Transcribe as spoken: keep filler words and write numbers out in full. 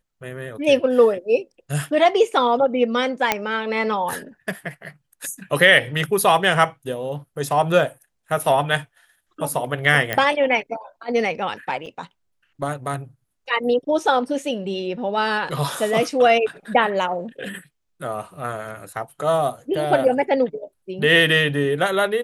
ไม่ไม่โอเคนี่คุณหลุยอ่ะ คือถ้าบีซ้อมอะบีมั่นใจมากแน่นอน โอเคมีคู่ซ้อมยังครับเดี๋ยวไปซ้อมด้วยถ้าซ้อมนะเพราะซ้อมมันง่ายไงบ้านอยู่ไหนก่อนบ้านอยู่ไหนก่อนไปดิปะบ้านบ้าน การมีคู่ซ้อมคือสิ่งดีเพราะว่า อ๋จะได้ช่วอยดันเราอ๋ออ่าครับก็ก็วิ่งคนเดียวไม่สนุกเลยจริงดีดีดีแล้วแล้วนี่